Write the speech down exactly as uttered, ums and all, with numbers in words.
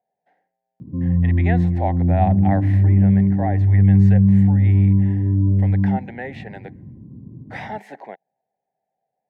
And he begins to talk about our freedom in Christ. We have been set free from the condemnation and the consequence